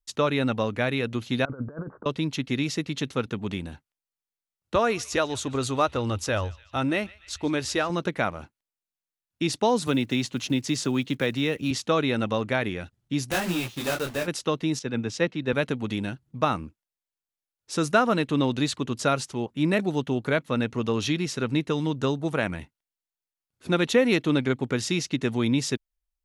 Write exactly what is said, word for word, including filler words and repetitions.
История на България до хиляда деветстотин четиридесет и четвърта година. Той е изцяло с образователна цел, а не с комерциална такава. Използваните източници са Уикипедия и История на България, издание хиляда деветстотин седемдесет и девета година, БАН. Създаването на Одриското царство и неговото укрепване продължили сравнително дълго време. В навечерието на гръко-персийските войни се